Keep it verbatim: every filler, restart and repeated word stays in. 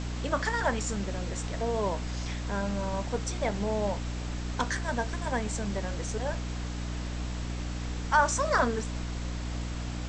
今カナダに住んでるんですけど、あのこっちでもあカナダカナダに住んでるんです。あ、そうなんです